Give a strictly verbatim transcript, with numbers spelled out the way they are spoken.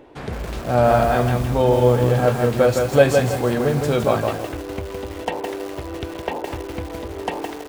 uh, and will you have your best placings for your wind turbine.